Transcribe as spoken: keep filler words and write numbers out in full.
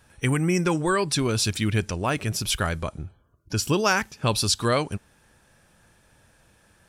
It would mean the world to us if you would hit the like and subscribe button. This little act helps us grow and